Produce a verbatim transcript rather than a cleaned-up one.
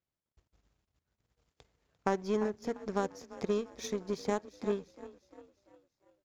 одиннадцать двадцать три шестьдесят три